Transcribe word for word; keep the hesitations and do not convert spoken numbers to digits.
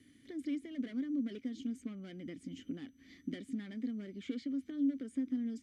శ్రీశైల భ్రమరాంబ మల్లికార్జున స్వామి వారిని దర్శించుకున్నారు. దర్శనానంతరం వారికి శేషవస్త్రాలను ప్రసాదాలను